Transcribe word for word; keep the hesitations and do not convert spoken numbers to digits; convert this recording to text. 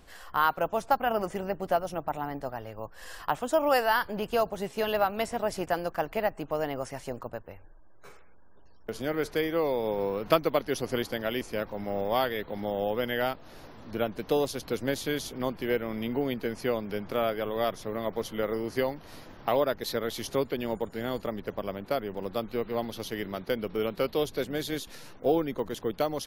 A proposta para reducir deputados no Parlamento galego. Alfonso Rueda di que a oposición leva meses rexeitando calquera tipo de negociación co P P. O señor Besteiro, tanto o Partido Socialista en Galicia como o A G E como o B N G durante todos estes meses non tiveron ninguna intención de entrar a dialogar sobre unha posible reducción. Agora que se registrou teñen oportunidade no trámite parlamentario, por lo tanto é o que vamos a seguir mantendo. Pero durante todos estes meses o único que escoitamos